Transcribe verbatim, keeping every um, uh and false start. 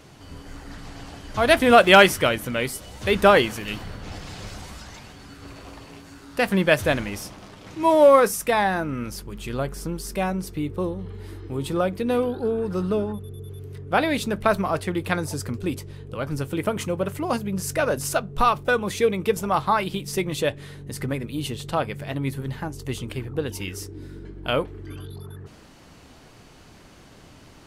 I definitely like the ice guys the most. They die easily. Definitely best enemies. More scans! Would you like some scans, people? Would you like to know all the lore? Evaluation of plasma artillery cannons is complete. The weapons are fully functional, but a flaw has been discovered. Subpar thermal shielding gives them a high heat signature. This could make them easier to target for enemies with enhanced vision capabilities. Oh.